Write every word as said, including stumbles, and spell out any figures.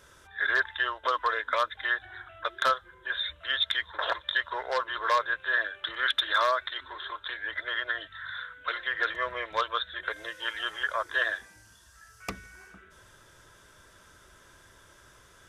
रेत के ऊपर पड़े कांच के पत्थर इस बीच की खूबसूरती को और भी बढ़ा देते हैं। टूरिस्ट यहाँ की खूबसूरती देखने ही नहीं बल्कि गर्मियों में मौज मस्ती करने के लिए भी आते हैं।